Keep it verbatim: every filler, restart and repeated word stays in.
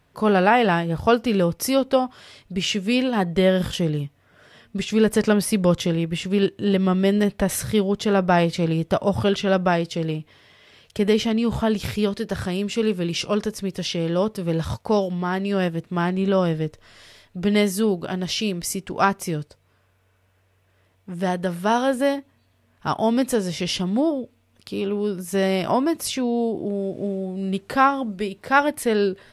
כל הלילה יכולתי להוציא אותו בשביל הדרך שלי. בשביל לצאת למסיבות שלי, בשביל לממן את הסחירות של הבית שלי, את האוכל של הבית שלי. כדי שאני אוכל לחיות את החיים שלי ולשאול את עצמי את השאלות ולחקור מה אני אוהבת, מה אני לא אוהבת. בני זוג, אנשים, סיטואציות. והדבר הזה, האומץ הזה ששמור, כאילו זה אומץ שהוא הוא, הוא ניכר בעיקר אצל